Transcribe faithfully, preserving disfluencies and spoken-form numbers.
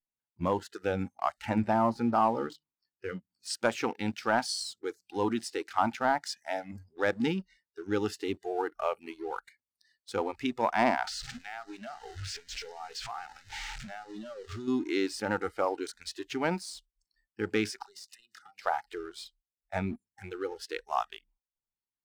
Most of them are ten thousand dollars. They're special interests with bloated state contracts and R E B N Y, the Real Estate Board of New York. So when people ask, now we know, since July's filing, now we know who is Senator Felder's constituents. They're basically state contractors and, and the real estate lobby.